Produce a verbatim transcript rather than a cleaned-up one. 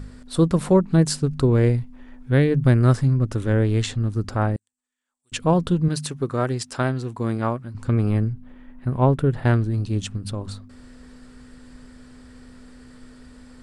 So the fortnight slipped away, varied by nothing but the variation of the tide, which altered Mister Peggotty's times of going out and coming in, and altered Ham's engagements also.